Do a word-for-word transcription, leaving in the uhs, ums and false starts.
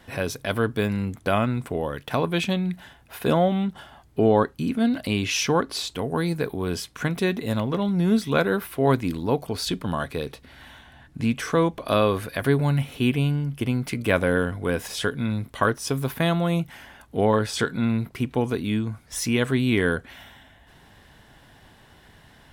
has ever been done for television, film, or even a short story that was printed in a little newsletter for the local supermarket. The trope of everyone hating getting together with certain parts of the family or certain people that you see every year.